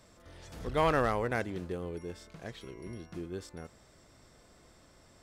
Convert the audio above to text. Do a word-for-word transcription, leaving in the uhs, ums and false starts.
We're going around. We're not even dealing with this. Actually, we need to do this now.